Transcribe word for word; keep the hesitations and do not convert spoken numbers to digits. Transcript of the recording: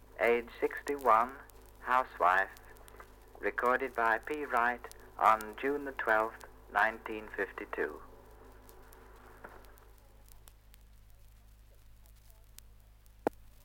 age sixty-one, housewife, recorded by P. Wright on June the twelfth, nineteen fifty-two.